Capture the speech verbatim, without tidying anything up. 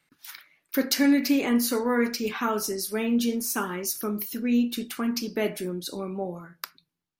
Fraternity and sorority houses range in size from three to twenty bedrooms or more.